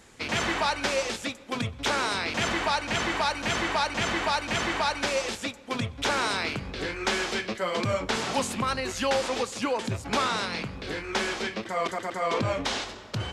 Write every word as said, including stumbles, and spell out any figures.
Everybody here is equally kind. Everybody, everybody, everybody, everybody, everybody here is equally kind. And live in color. What's mine is yours and what's yours is mine. And live in color.